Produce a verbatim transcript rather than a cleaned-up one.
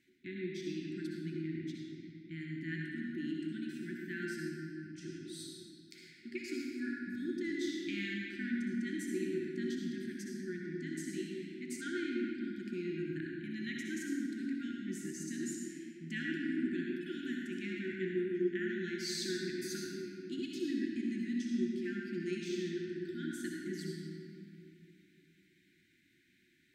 energy, corresponding energy. And that would be twenty-four thousand joules. Okay, so for voltage and current intensity, or potential difference in current intensity, it's not any more complicated than that. In the next lesson, we'll talk about resistance. Down the road, we're going to put all that together and we will analyze circuits. So each individual calculation or concept is